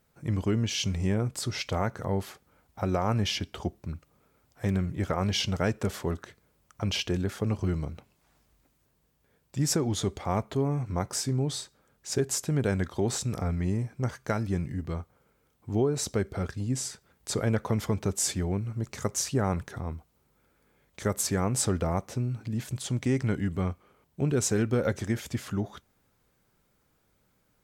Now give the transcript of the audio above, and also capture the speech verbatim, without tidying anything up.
im römischen Heer zu stark auf alanische Truppen, einem iranischen Reitervolk, anstelle von Römern. Dieser Usurpator Maximus setzte mit einer großen Armee nach Gallien über, wo es bei Paris zu einer Konfrontation mit Gratian kam. Gratians Soldaten liefen zum Gegner über und er selber ergriff die Flucht.